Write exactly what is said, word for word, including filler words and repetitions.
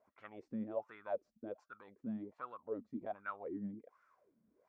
can he stay healthy? That's that's the big thing. Phillip Brooks, you got to know what you're going to get.